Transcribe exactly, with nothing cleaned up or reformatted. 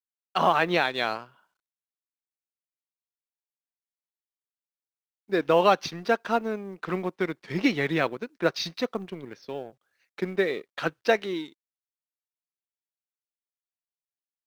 아 아니야, 아니야. 근데 너가 짐작하는 그런 것들은 되게 예리하거든? 나 진짜 깜짝 놀랐어. 근데 갑자기